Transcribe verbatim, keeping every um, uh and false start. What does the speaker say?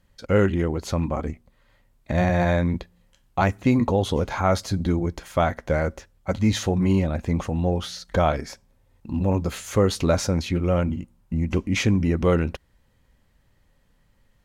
earlier with somebody. And I think also it has to do with the fact that, at least for me, and I think for most guys, one of the first lessons you learn, you, you, don't, you shouldn't be a burden.